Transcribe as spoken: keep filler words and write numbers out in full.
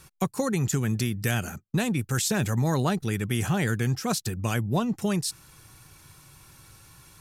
According to Indeed data, ninety percent are more likely to be hired and trusted by one point